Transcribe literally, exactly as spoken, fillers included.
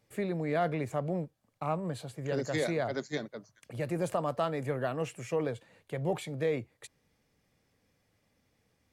φίλοι μου οι Άγγλοι θα μπουν άμεσα στη διαδικασία. Κατευθείαν, κατευθείαν, κατευθείαν. Γιατί δεν σταματάνε οι διοργανώσεις τους όλες και Boxing Day.